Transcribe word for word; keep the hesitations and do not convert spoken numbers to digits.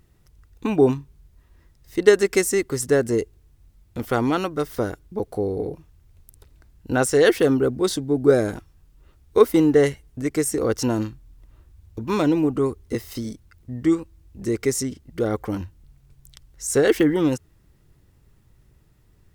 Mbom, fi dade kɛse kosi dade, mframa no bɛfa bɔkɔɔ. Na sɛ yɛhwɛ mmerɛ bosu bogu a, ofi ndɛ de kɛse ɔkyena no, ɔbɛma no mu do efi du de kɛse du akron. Sɛ yɛhwɛ wiem